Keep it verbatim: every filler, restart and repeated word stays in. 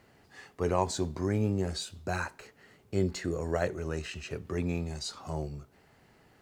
but also bringing us back into a right relationship, bringing us home.